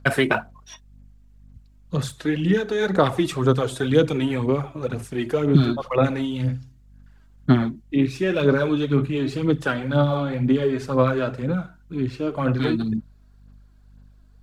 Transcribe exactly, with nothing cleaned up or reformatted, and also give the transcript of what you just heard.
Africa. Australia तो यार काफी छोटा था, ऑस्ट्रेलिया तो नहीं होगा, और अफ्रीका भी हम्म। उतना बड़ा नहीं है। हम्म। एशिया लग रहा है मुझे, क्योंकि एशिया में चाइना, इंडिया ये सब आ जाते हैं ना, तो एशिया कॉन्टिनेंट। हम्म।